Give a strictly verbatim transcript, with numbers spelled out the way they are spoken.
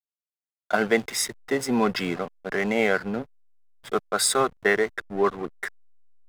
Al ventisettesimo giro René Arnoux sorpassò Derek Warwick.